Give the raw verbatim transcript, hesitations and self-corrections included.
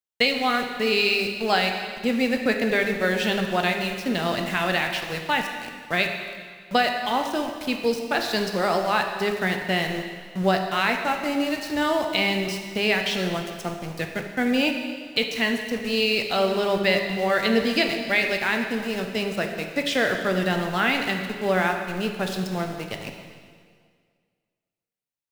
They want the, like, give me the quick and dirty version of what I need to know and how it actually applies to me, right? But also people's questions were a lot different than what I thought they needed to know, and they actually wanted something different from me. It tends to be a little bit more in the beginning, right? Like I'm thinking of things like big picture or further down the line, and people are asking me questions more in the beginning.